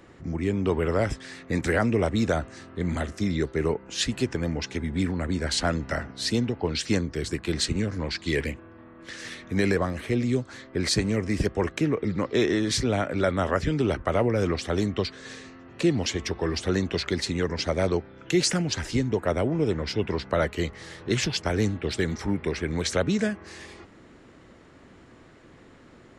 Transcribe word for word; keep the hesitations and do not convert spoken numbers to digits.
muriendo, ¿verdad?, entregando la vida en martirio, pero sí que tenemos que vivir una vida santa, siendo conscientes de que el Señor nos quiere. En el Evangelio el Señor dice, ¿por qué? Lo, no, es la, la narración de la parábola de los talentos. ¿Qué hemos hecho con los talentos que el Señor nos ha dado? ¿Qué estamos haciendo cada uno de nosotros para que esos talentos den frutos en nuestra vida